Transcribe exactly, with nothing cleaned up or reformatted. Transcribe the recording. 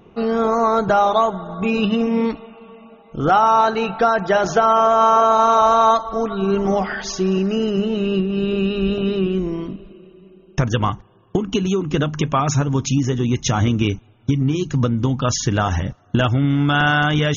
عند ربهم ذلك جزاء المحسنين। तर्जमा, उनके लिए उनके रब के पास हर वो चीज है जो ये चाहेंगे, ये नेक बंदों का सिला है। लहुम मा